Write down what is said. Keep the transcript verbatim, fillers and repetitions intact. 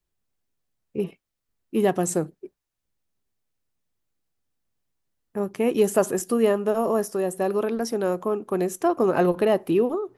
Y, y ya pasó. Ok, ¿y estás estudiando o estudiaste algo relacionado con, con esto, con algo creativo?